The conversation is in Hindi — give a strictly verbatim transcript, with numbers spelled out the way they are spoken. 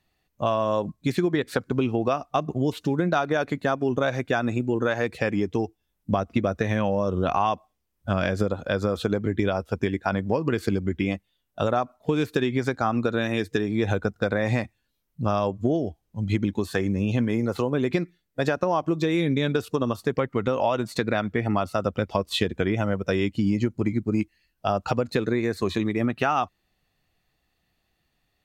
Uh, किसी को भी एक्सेप्टेबल होगा। अब वो स्टूडेंट आगे आके क्या बोल रहा है क्या नहीं बोल रहा है, खैर ये तो बात की बातें हैं। और आप as a as a celebrity, राहत फतेह अली खान एक बहुत बड़े सेलिब्रिटी हैं, अगर आप खुद इस तरीके से काम कर रहे हैं, इस तरीके की हरकत कर रहे हैं, uh, वो भी बिल्कुल सही नहीं है मेरी नजरों में। लेकिन मैं चाहता हूँ आप लोग जाइए इंडिया अंडरस्कोर नमस्ते पर ट्विटर और इंस्टाग्राम पे हमारे साथ अपने थॉट्स शेयर करिए, हमें बताइए कि ये जो पूरी की पूरी खबर चल रही है सोशल मीडिया में, क्या